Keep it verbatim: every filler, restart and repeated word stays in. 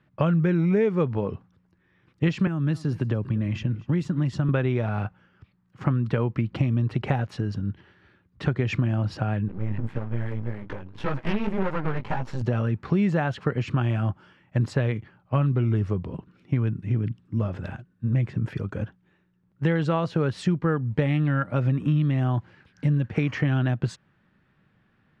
Unbelievable. Ishmael misses the Dopey Nation. Recently, somebody uh, from Dopey came into Katz's and took Ishmael aside and made him feel very, very good. So if any of you ever go to Katz's Deli, please ask for Ishmael and say, unbelievable. He would he would love that. It makes him feel good. There is also a super banger of an email in the Patreon episode.